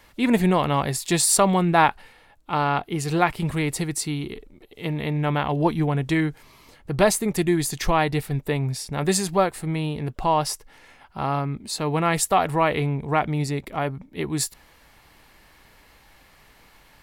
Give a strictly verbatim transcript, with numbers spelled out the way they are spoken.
even if you're not an artist, just someone that uh, is lacking creativity in, in no matter what you want to do, the best thing to do is to try different things. Now, this has worked for me in the past. Um, so when I started writing rap music, I it was